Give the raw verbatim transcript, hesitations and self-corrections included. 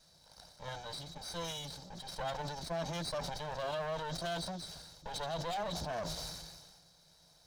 And as you can see, just slide into the front here, like we do with all our other attachments, there's a hydraulic pump.